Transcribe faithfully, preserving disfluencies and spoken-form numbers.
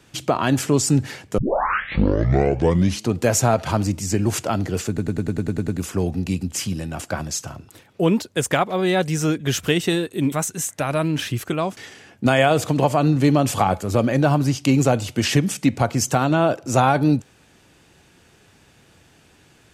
beeinflussen. Das aber nicht. Und deshalb haben sie diese Luftangriffe geflogen gegen Ziele in Afghanistan. Und es gab aber ja diese Gespräche. In was ist da dann schiefgelaufen? Naja, es kommt darauf an, wen man fragt. Also am Ende haben sie sich gegenseitig beschimpft. Die Pakistaner sagen,